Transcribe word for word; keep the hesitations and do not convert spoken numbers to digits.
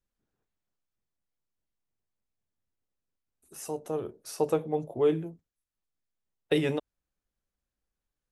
Saltar, saltar como um coelho. Aí, não.